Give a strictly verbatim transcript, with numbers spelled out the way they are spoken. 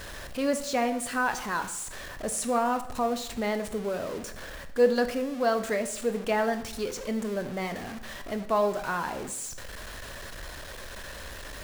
He was James Harthouse, a suave, polished man of the world, good-looking, well-dressed, with a gallant yet indolent manner, and bold eyes.